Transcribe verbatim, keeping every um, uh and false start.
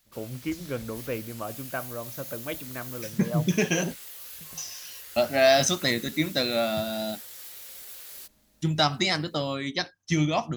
cũng kiếm gần đủ tiền đi mở trung tâm rồi, sao từng mấy chục năm nữa lần đi không? Thật ra số tiền tôi kiếm từ uh, trung tâm tiếng Anh của tôi chắc chưa góp được